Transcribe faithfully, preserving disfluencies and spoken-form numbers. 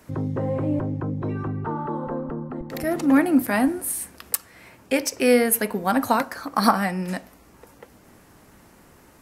Good morning, friends. It is like one o'clock on